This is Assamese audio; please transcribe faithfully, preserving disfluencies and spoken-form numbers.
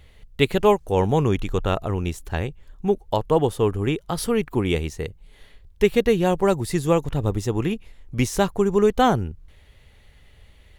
তেখেতৰ কৰ্মনৈতিকতা আৰু নিষ্ঠাই মোক অত বছৰ ধৰি আচৰিত কৰি আহিছে। তেখেতে ইয়াৰ পৰা গুচি যোৱাৰ কথা ভাবিছে বুলি বিশ্বাস কৰিবলৈ টান।